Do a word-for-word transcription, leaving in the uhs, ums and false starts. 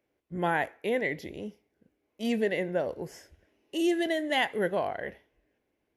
my energy, even in those, even in that regard.